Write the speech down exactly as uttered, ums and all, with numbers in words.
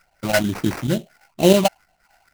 Lisesi'ne. Ama ben